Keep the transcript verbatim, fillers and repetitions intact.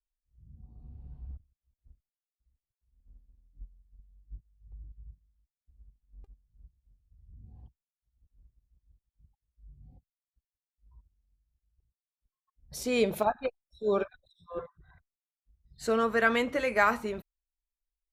Sì, infatti è assurdo. Sono veramente legati.